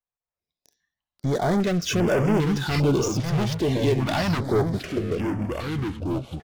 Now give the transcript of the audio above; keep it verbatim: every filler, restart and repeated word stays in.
Wie eingangs schon erwähnt, handelt es sich nicht um irgendeine Gurkentruppe.